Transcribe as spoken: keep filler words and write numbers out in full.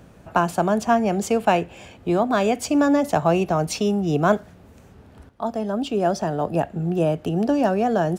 八十蚊餐飲消費，如果買一千蚊呢，就可以當千二蚊。我哋諗住有成六日五夜，點都有一兩